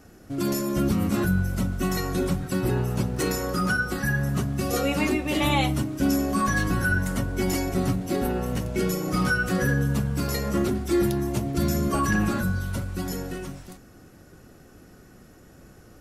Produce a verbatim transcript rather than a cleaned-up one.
Uwi may bibili.